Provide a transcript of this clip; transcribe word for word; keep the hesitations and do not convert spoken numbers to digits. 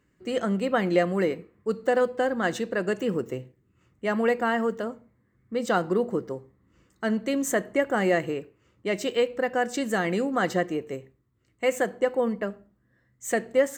ती अंगी बांधल्यामुळे उत्तरोत्तर माझी प्रगती होते. यामुळे काय होतं? मी जागरूक होतो. अंतिम सत्य काय आहे याची एक प्रकारची जाणीव माझ्यात येते. हे सत्य कोणतं? सत्य